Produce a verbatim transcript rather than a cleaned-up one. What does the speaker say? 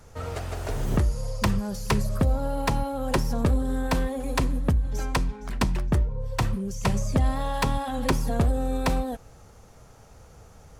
Nossos corações nunca se avisaram.